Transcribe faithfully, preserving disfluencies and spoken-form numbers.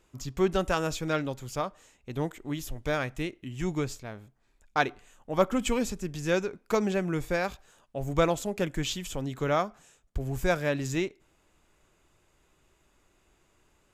Un petit peu d'international dans tout ça. Et donc, oui, son père était yougoslave. Allez, on va clôturer cet épisode, comme j'aime le faire, en vous balançant quelques chiffres sur Nicolas pour vous faire réaliser